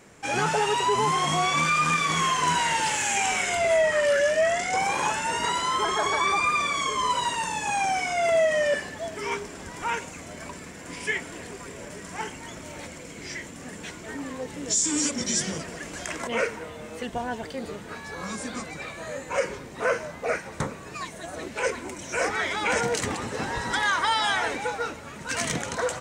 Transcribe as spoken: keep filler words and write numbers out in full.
Kenapa lama cukup merokok? Sous les applaudissements. C'est le parrain vers Kenzo. C'est parti.